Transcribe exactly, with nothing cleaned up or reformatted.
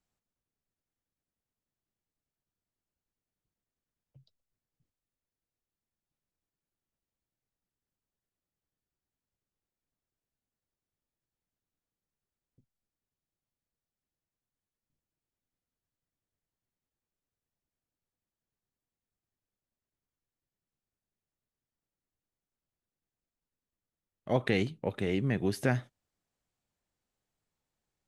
Ok, ok, me gusta.